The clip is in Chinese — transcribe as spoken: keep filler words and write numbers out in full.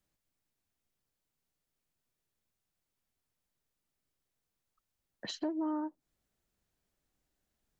是吗？